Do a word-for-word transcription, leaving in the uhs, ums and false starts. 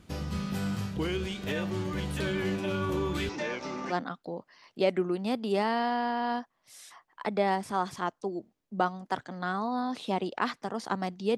Will he ever return? No, he'll never. Dan aku, ya dulunya dia ada salah satu bank terkenal syariah, terus sama dia